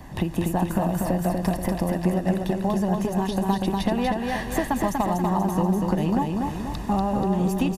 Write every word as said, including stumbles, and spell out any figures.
pritisak, sve doktorce, to je bile velike pozove, ti znaš šta znači ćelija. Sve sam poslala nalaze u Ukrajinu, na investiciju.